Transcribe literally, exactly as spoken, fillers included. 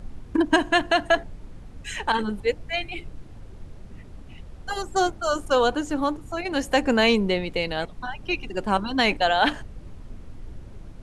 あの、絶対に、そうそうそうそう、私ほんとそういうのしたくないんで、みたいな。パンケーキとか食べないから。